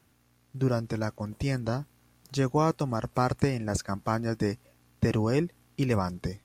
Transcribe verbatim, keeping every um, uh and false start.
Durante la contienda llegó a tomar parte en las campañas de Teruel y Levante.